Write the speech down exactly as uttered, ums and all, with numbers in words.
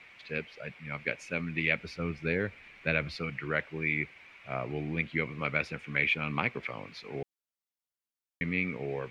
tips. I, you know, I've got seventy episodes there. That episode directly uh, will link you up with my best information on microphones or streaming or